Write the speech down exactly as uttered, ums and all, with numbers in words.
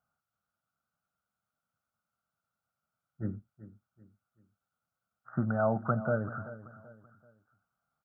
Sí, sí, sí me he dado cuenta de eso.